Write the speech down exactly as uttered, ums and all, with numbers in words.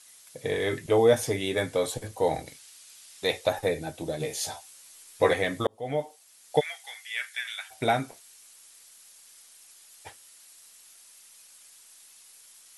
Eh, yo voy a seguir entonces con de estas de naturaleza. Por ejemplo, ¿cómo, cómo convierten las plantas